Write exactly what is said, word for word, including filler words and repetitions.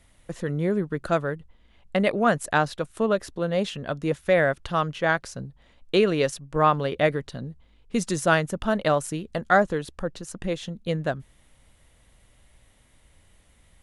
Arthur nearly recovered, and at once asked a full explanation of the affair of Tom Jackson, alias Bromley Egerton, his designs upon Elsie, and Arthur's participation in them.